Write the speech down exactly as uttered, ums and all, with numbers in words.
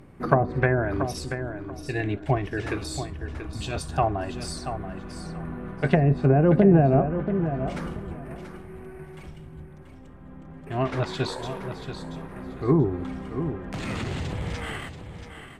cross barons, cross barons at any point, or if it's just Hell Knights. Just Hell Knights. Okay, so that opened okay, that, so up. that opened that up. You know what? Let's just let's just. Ooh, ooh.